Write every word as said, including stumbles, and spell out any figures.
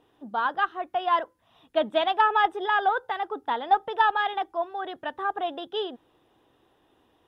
బాగా హర్ట్ అయ్యారు. ఇక జనగామ జిల్లాలో తనకు తలనొప్పిగా మారిన కొమ్మూరి ప్రతాప్ రెడ్డికి